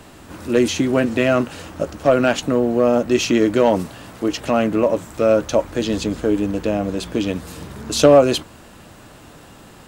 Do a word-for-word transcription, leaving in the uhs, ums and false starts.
At least she went down at the Pau National uh, this year gone, which claimed a lot of uh, top pigeons, including the dam of this pigeon. The soil of this